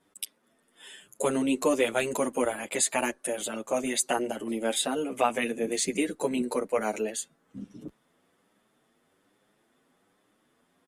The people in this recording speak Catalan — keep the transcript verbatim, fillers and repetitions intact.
Quan Unicode va incorporar aquests caràcters al codi estàndard universal, va haver de decidir com incorporar-les.